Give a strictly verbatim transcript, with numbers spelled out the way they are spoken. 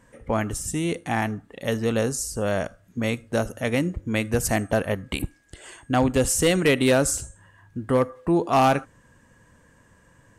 point C and as well as uh, make the again make the center at D. Now with the same radius, draw two arcs